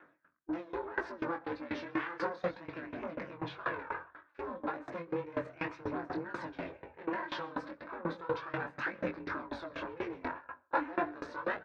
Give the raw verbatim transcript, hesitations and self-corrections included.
When you listen to reputation, has also taken a hit in China, fueled by state media's anti-West messaging and nationalist powers not China's tightly controlled social media ahead of the select